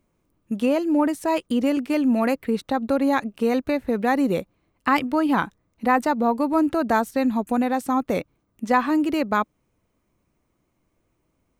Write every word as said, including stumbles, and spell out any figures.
ᱜᱮᱞᱢᱚᱲᱮᱥᱟᱭ ᱤᱨᱟᱹᱞᱜᱮᱞ ᱢᱚᱲᱮ ᱠᱷᱨᱤᱥᱴᱟᱵᱫᱚ ᱨᱮᱭᱟᱜ ᱜᱮᱞᱯᱮ ᱯᱷᱮᱵᱨᱩᱣᱟᱨᱤ ᱨᱮ ᱟᱡ ᱵᱚᱭᱦᱟ ᱨᱟᱡᱟ ᱵᱷᱚᱜᱚᱵᱚᱱᱛ ᱫᱟᱥ ᱨᱮᱱ ᱦᱚᱯᱚᱱᱮᱨᱟ ᱥᱟᱣᱛᱮ ᱡᱟᱦᱟᱝᱜᱤᱨ ᱮ ᱵᱟᱯᱞᱟ